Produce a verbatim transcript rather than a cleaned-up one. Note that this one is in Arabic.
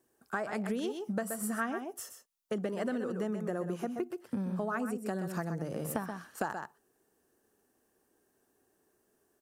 I agree بس ساعات البني ادم اللي قدامك ده لو بيحبك هو عايز يتكلم في حاجه مضايقاه. صح. ف